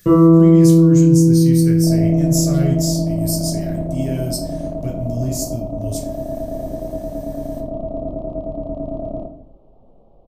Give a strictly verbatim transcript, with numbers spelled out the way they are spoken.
Previous versions, this used to say insights, it used to say ideas, but at least the most